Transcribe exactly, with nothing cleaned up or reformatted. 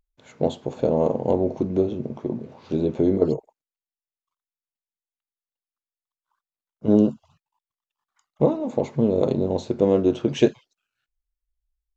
je pense, pour faire un, un bon coup de buzz. Donc, euh, bon, je les ai pas eu malheureusement. Hmm. Ouais, non, franchement, il a, il a lancé pas mal de trucs. J'ai-